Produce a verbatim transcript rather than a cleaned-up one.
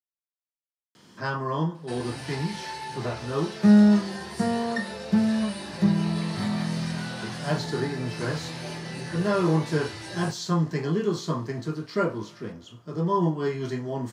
Hammer on, or the finish for that note. It adds to the interest. And now we want to add something, a little something to the treble strings. At the moment we're using one